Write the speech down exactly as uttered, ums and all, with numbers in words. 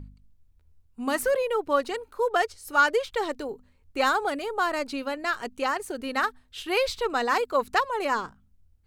મસૂરીનું ભોજન ખૂબ જ સ્વાદિષ્ટ હતું. ત્યાં મને મારા જીવનના અત્યાર સુધીના શ્રેષ્ઠ મલાઈ કોફ્તા મળ્યા.